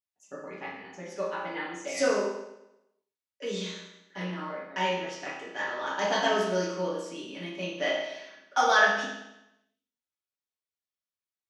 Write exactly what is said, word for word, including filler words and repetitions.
for forty-five minutes. I just go up and down the stairs. So yeah, I know. I respected that a lot. I thought that was really cool to see, and I think that a lot of people